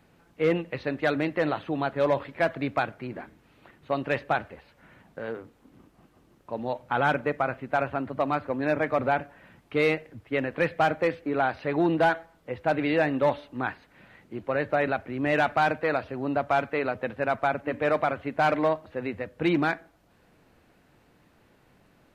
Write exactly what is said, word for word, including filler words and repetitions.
en, esencialmente en la suma teológica tripartida. Son tres partes. Eh, como alarde, para citar a Santo Tomás, conviene recordar que tiene tres partes y la segunda está dividida en dos más. Y por esto hay la primera parte, la segunda parte y la tercera parte, pero para citarlo se dice prima,